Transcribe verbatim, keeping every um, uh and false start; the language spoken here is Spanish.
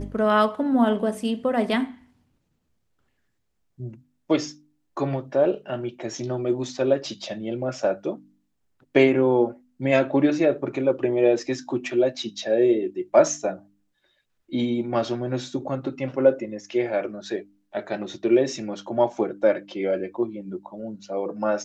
¿Probado como algo así por allá? Pues como tal, a mí casi no me gusta la chicha ni el masato, pero me da curiosidad porque es la primera vez que escucho la chicha de, de pasta. Y más o menos tú cuánto tiempo la tienes que dejar, no sé. Acá nosotros le decimos como afuertar, que vaya cogiendo como un sabor más